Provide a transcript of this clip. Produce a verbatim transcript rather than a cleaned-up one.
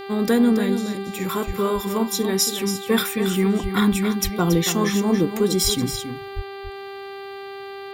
d'anomalie du rapport ventilation-perfusion induite par les changements de position.